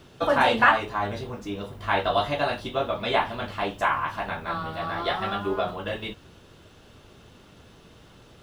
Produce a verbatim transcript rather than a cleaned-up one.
ไทยไทยไทยไม่ใช่คนจีนก็คนไทยแต่ว่าแค่กำลังคิดว่าแบบไม่อยากให้มันไทยจ๋าขนาดนั้นเหมือนกันนะอยากให้มันดูแบบโมเดิร์นนิด